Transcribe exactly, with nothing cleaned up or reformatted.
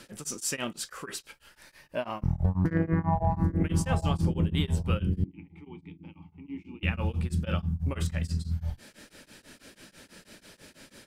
It doesn't sound as crisp. Um, I mean, it sounds nice for what it is, but it can always get better. And usually analog is better, most cases.